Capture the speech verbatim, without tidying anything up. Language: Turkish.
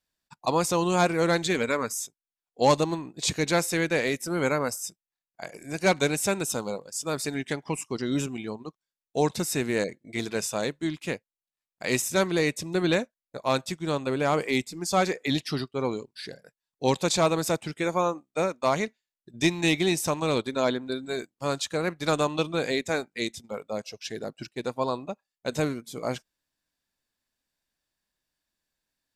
Ama sen onu her öğrenciye veremezsin. O adamın çıkacağı seviyede eğitimi veremezsin. Yani ne kadar denesen de sen veremezsin. Abi senin ülken koskoca yüz milyonluk orta seviye gelire sahip bir ülke. Ya eskiden bile eğitimde bile antik Yunan'da bile abi eğitimi sadece elit çocuklar alıyormuş yani. Orta çağda mesela Türkiye'de falan da dahil dinle ilgili insanlar alıyor. Din alimlerini falan çıkaran hep din adamlarını eğiten eğitimler daha çok şeyler. Türkiye'de falan da. Yani tabii